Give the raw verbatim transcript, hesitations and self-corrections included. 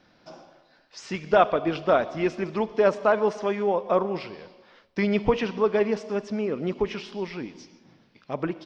Всегда побеждать. Если вдруг ты оставил свое оружие, ты не хочешь благовествовать мир, не хочешь служить, облеки